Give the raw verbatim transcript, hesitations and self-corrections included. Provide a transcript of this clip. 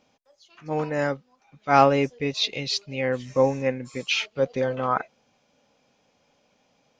Mona Valley Beach is near Bogan Beach, but they are not.